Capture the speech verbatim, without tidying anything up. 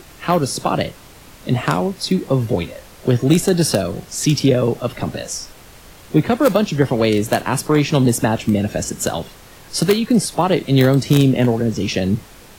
how to spot it, and how to avoid it with Lisa Dassault, C T O of Compass. We cover a bunch of different ways that aspirational mismatch manifests itself so that you can spot it in your own team and organization,